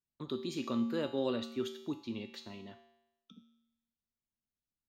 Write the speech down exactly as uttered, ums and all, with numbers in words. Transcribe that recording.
Antud isik on tõepoolest just Putini eksnaine.